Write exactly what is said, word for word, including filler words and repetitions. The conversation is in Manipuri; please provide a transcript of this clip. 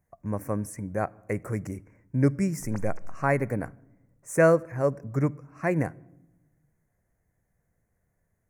ꯃꯐꯝꯁꯤꯡꯗ ꯑꯩꯈꯣꯏꯒꯤ ꯅꯨꯄꯤꯁꯤꯡꯗ ꯍꯥꯏꯔꯒꯅ ꯁꯦꯜꯐ ꯍꯦꯜꯞ ꯒ꯭ꯔꯨꯞ ꯍꯥꯏꯅ